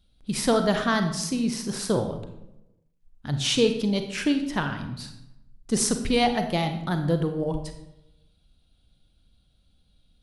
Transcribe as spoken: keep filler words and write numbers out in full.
He saw the hand seize the sword, and shaking it three times, disappear again under the water.